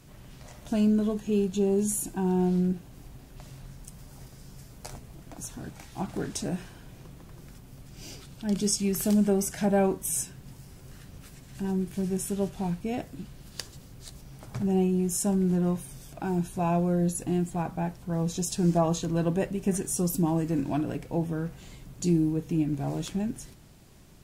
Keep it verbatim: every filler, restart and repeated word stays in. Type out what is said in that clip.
plain little pages. Um, it's hard, awkward to, I just used some of those cutouts um, for this little pocket. And then I used some little uh, flowers and flat back pearls just to embellish a little bit because it's so small I didn't want to like overdo with the embellishments.